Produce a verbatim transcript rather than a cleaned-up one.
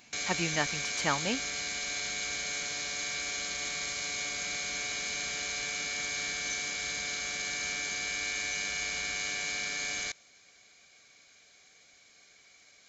Have you nothing to tell me?